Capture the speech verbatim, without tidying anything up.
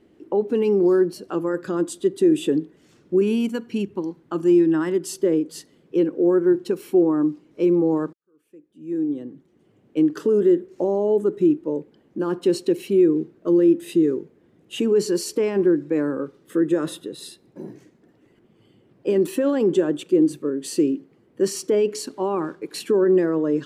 opening words of our Constitution, we, the people of the United States, in order to form a more perfect union, included all the people, not just a few, elite few. She was a standard bearer for justice. In filling Judge Ginsburg's seat, the stakes are extraordinarily